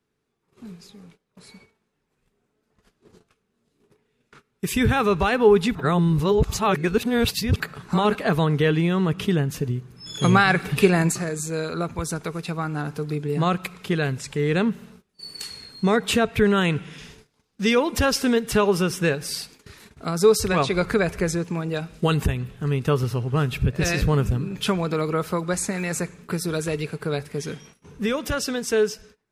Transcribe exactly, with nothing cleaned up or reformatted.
If you have a Bible, would you Mark Evangelium kilencedik. A Márk kilenchez lapozzatok, hogyha van nálatok Biblia. Mark kilenc, kérem. Mark chapter nine. The Old Testament tells us this. Az Ószövetség well, a következőt mondja. One thing. I mean, it tells us a whole bunch, but this is one of them. Csomó dologról fogok beszélni, ezek közül az egyik a következő. The Old Testament says